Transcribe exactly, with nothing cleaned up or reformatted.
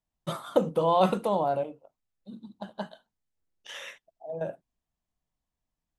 दौर तो मारा ही था।